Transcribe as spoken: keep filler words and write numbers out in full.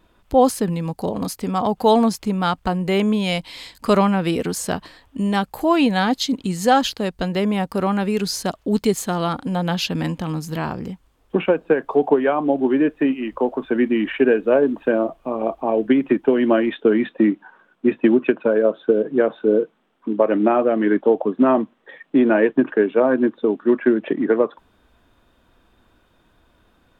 posebnim okolnostima, okolnostima pandemije koronavirusa. Na koji način i zašto je pandemija koronavirusa utjecala na naše mentalno zdravlje? Slušajte, koliko ja mogu vidjeti i koliko se vidi šire zajednice, a, a u biti to ima isto isti, isti utjecaj. Ja se, ja se barem nadam ili toliko znam i na etničke zajednice, uključujući i Hrvatsku.